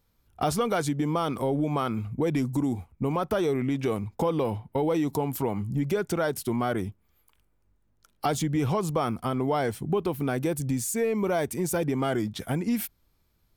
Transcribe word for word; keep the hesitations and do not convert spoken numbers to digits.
As long as you be man or woman wey dey grow, no matter your religion, color, or where you come from, you get right to marry. As you be husband and wife, both of una get the same right inside the marriage, and if